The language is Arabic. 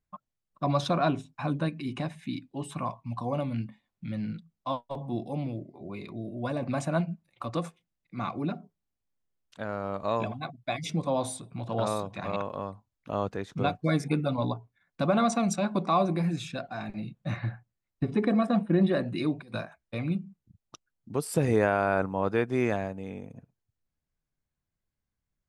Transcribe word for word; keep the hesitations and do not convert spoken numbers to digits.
خمستاشر ألف، هل ده يكفي أسرة مكونة من من أب وأم و- وولد مثلا كطفل؟ معقولة؟ اه لو اه أنا بعيش متوسط اه متوسط يعني. اه اه اه تعيش لا كويس. كويس جدا والله. طب أنا مثلا صحيح كنت عاوز أجهز الشقة يعني. تفتكر مثلا في رينج قد إيه وكده، فاهمني؟ بص هي المواضيع دي يعني